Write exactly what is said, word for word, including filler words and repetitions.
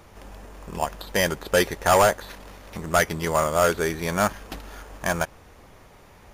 like standard speaker coax. You can make a new one of those easy enough. And